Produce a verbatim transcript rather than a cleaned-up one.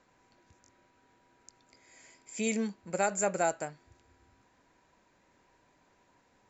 фильм брат за брата